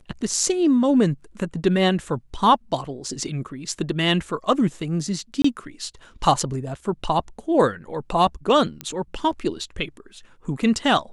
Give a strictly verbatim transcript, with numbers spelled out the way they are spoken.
At the same moment that the demand for pop bottles is increased, the demand for other things is decreased, possibly that for popcorn, or pop guns, or populist papers. Who can tell?